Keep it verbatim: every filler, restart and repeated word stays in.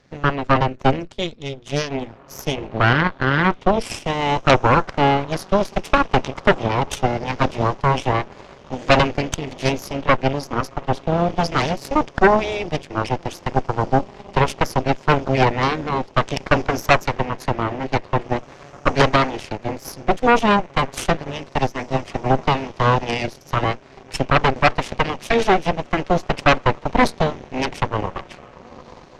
Mamy walentynki i dzień singla, a tuż obok jest tłusty czwartek i kto wie, czy nie chodzi o to, że w walentynki i w dzień singla wielu z nas po prostu doznaje smutku i być może też z tego powodu troszkę sobie fangujemy no, w takich kompensacjach emocjonalnych, jak choćby objadanie się, więc być może te trzy dni, które znajdują się w lutem, to nie jest wcale przypadek, warto się temu przyjrzeć, żeby w ten tłusty czwartek po prostu nie przebalować.